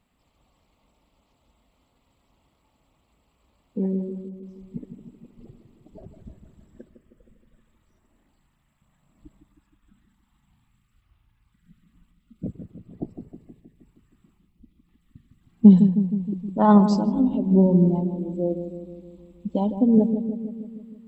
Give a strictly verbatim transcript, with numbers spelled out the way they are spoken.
إمم. لا أنا بصراحة باحبهم يعني لذاذ. أنتِ عارفة إن